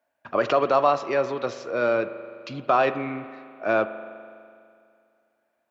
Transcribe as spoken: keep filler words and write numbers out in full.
Aber ich glaube, da war es eher so, dass äh, die beiden äh,